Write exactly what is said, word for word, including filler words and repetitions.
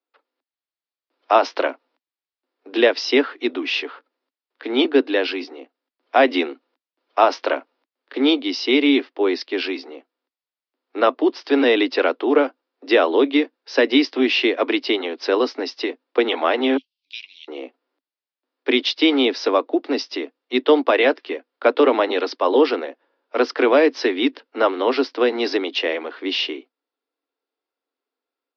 Астра. Для всех идущих. Книга для жизни. один. Астра. Книги серии «В поиске жизни». Напутственная литература, диалоги, содействующие обретению целостности, пониманию, гармонии. При чтении в совокупности и том порядке, которым они расположены, раскрывается вид на множество незамечаемых вещей.